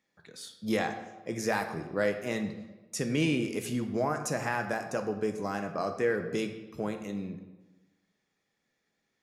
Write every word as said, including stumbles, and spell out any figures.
Marcus. Yeah, exactly. Right. And to me, if you want to have that double big lineup out there, a big point in